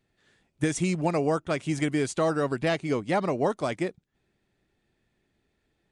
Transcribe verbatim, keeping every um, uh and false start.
Does he want to work like he's going to be the starter over Dak? You go, yeah, I'm going to work like it.